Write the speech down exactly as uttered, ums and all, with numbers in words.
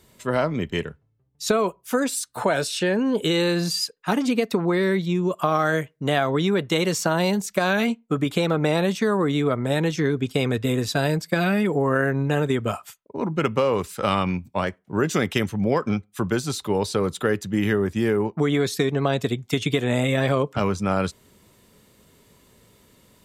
for having me, Peter. So first question is, how did you get to where you are now? Were you a data science guy who became a manager? Were you a manager who became a data science guy, or none of the above? A little bit of both. Um, I originally came from Wharton for business school, so it's great to be here with you. Were you a student of mine? Did, did you get an A, I hope? I was not a